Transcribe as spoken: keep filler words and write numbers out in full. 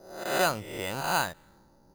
向前按。